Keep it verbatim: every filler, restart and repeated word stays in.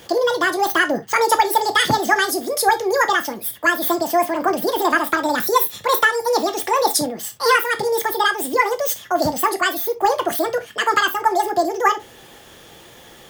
Criminalidade no Estado. Somente a Polícia Militar realizou mais de vinte e oito mil operações. Quase cem pessoas foram conduzidas e levadas para delegacias por estarem em eventos clandestinos. Em relação a crimes considerados violentos, houve redução de quase cinquenta por cento na comparação com o mesmo período do ano